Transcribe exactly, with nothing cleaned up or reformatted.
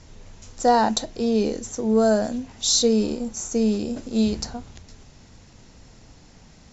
That is when she sees it.